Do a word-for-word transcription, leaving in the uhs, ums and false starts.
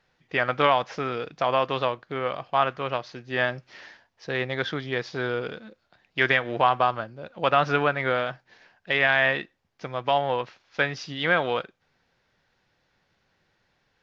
点了多少次，找到多少个，花了多少时间，所以那个数据也是有点五花八门的。我当时问那个 A I 怎么帮我分析，因为我